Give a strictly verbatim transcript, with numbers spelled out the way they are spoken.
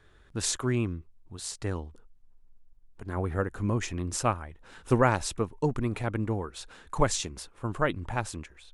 The scream was stilled. But now we heard a commotion inside, the rasp of opening cabin doors, questions from frightened passengers.